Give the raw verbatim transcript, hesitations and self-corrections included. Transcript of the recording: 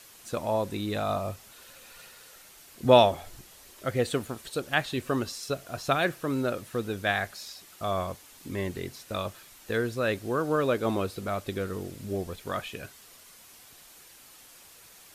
to all the, uh, well, okay, so, for, so actually from a, aside from the, for the vax uh, mandate stuff, there's like, we're, we're like almost about to go to war with Russia.